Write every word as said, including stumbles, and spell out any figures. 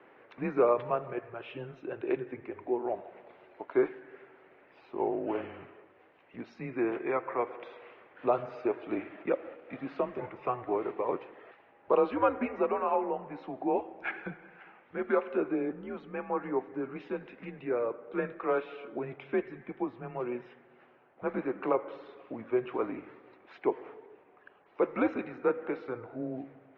These are man-made machines and anything can go wrong, okay? So when you see the aircraft land safely, yeah, it is something to thank God about. But as human beings, I don't know how long this will go. Maybe after the news memory of the recent India plane crash, when it fades in people's memories, maybe the claps will eventually stop. But blessed is that person who